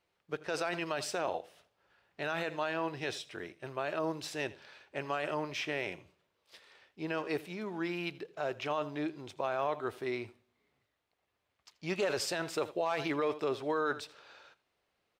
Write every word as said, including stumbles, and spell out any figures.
because I knew myself. And I had my own history and my own sin and my own shame. You know, if you read uh, John Newton's biography, you get a sense of why he wrote those words.